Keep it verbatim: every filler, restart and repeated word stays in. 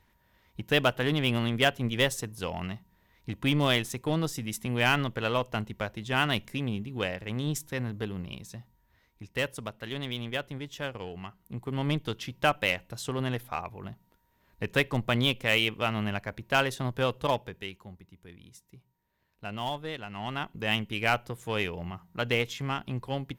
I tre battaglioni vengono inviati in diverse zone. Il primo e il secondo si distingueranno per la lotta antipartigiana e crimini di guerra in Istria e nel Bellunese. Il terzo battaglione viene inviato invece a Roma, in quel momento città aperta solo nelle favole. Le tre compagnie che arrivano nella capitale sono però troppe per i compiti previsti. La nove, la nona, verrà impiegato fuori Roma, la decima in compiti